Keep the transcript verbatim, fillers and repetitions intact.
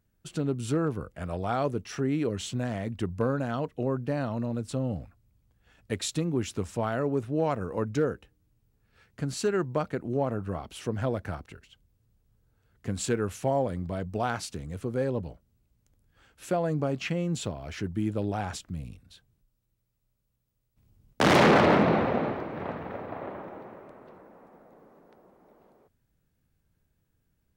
Just an observer and allow the tree or snag to burn out or down on its own. Extinguish the fire with water or dirt. Consider bucket water drops from helicopters. Consider falling by blasting if available. Felling by chainsaw should be the last means.